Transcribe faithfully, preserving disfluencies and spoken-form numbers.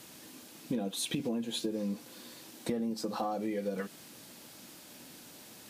you know, just people interested in getting into the hobby or that are